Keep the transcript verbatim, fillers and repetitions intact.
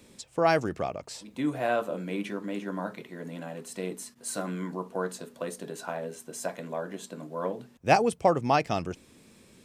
for ivory products. We do have a major, major market here in the United States. Some reports have placed it as high as the second largest in the world. That was part of my conversation.